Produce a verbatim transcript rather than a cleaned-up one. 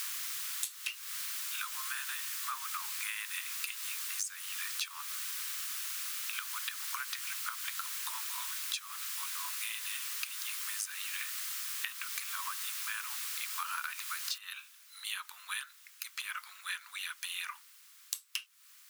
Lobo mene ma onong ng'ene ki nying ni Zaire chon. Lobo Democratic Republic of Congo chon onong ng'ene ki nying me Zaire ento kiloko nying meno i mwaka alip achiel mia abung'wen ki piero abung'wen wi abiro.